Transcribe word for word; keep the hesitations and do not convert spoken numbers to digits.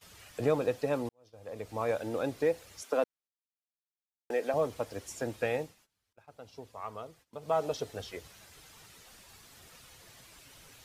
اليوم الاتهام الموجه لك مايا انه انت استغل يعني لهون فتره سنتين لحتى نشوف عمل بس بعد ما شفنا شيء.